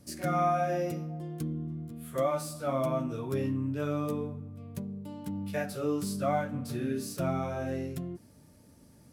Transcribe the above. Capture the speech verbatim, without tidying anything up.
sky, frost on the window, kettle starting to sigh.